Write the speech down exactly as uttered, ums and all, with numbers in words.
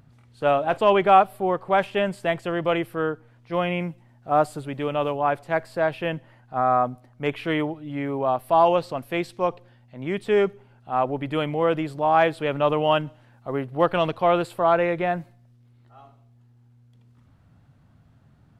So that's all we got for questions. Thanks everybody for joining us as we do another live tech session. Um, make sure you, you uh, follow us on Facebook and YouTube. Uh, we'll be doing more of these lives. We have another one. Are we working on the car this Friday again?